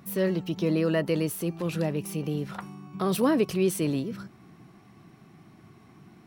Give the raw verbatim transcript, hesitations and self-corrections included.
seul depuis que Léo l'a délaissé pour jouer avec ses livres. En jouant avec lui et ses livres,